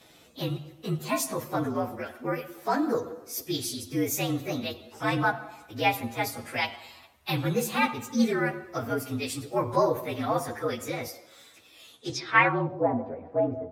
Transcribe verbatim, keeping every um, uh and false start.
In intestinal fungal overgrowth, or fungal species, do the same thing. They climb up the gastrointestinal tract, and when this happens, either of those conditions, or both, they can also coexist. It's highly inflammatory, inflames the